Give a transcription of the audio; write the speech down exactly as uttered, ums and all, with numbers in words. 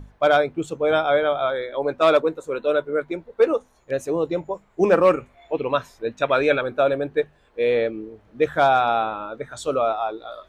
para incluso poder haber aumentado la cuenta, sobre todo en el primer tiempo, pero en el segundo tiempo un error, otro más, del Chapa Díaz, lamentablemente, eh, deja, deja solo a, a,